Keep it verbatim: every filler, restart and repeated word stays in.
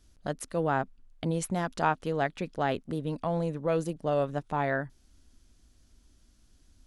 Let's go up." And he snapped off the electric light, leaving only the rosy glow of the fire.